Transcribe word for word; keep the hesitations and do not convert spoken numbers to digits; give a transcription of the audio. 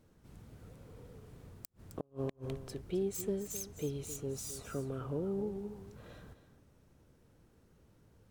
All to pieces, pieces from a whole.